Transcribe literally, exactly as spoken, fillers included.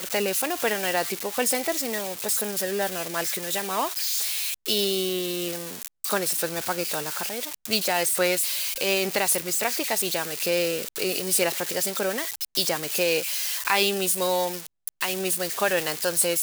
por teléfono, pero no era tipo call center, sino pues con un celular normal que uno llamaba. Y con eso pues me pagué toda la carrera. Y ya después eh, entré a hacer mis prácticas y ya me quedé, eh, inicié las prácticas en Corona y ya me quedé ahí mismo, ahí mismo en Corona. Entonces